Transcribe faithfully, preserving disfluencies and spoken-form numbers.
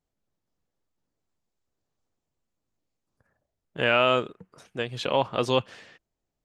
Ja, denke ich auch. Also